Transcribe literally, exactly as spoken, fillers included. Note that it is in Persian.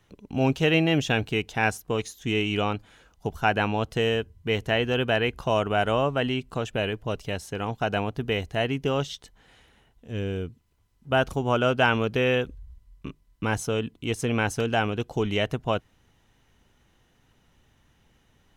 منکر این نمیشم که کست باکس توی ایران خب خدمات بهتری داره برای کاربرا، ولی کاش برای پادکسترام خدمات بهتری داشت. بعد خب حالا در مورد مسائل، یه سری مسائل در مورد کلیت پاد